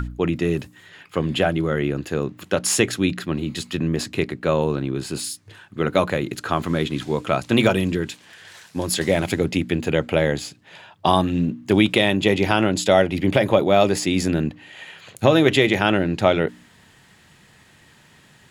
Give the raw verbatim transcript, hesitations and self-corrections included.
what he did from January until that six weeks when he just didn't miss a kick at goal, and he was just, we were like, okay, it's confirmation he's world class. Then he got injured. Munster again have to go deep into their players. On the weekend, J J Hanrahan started. He's been playing quite well this season, and the whole thing with J J Hanrahan, Tyler,